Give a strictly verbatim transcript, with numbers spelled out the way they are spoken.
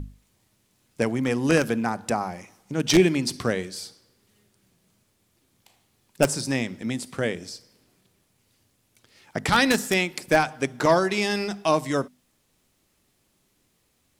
that we may live and not die. You know, Judah means praise. That's his name. It means praise. I kind of think that the guardian of your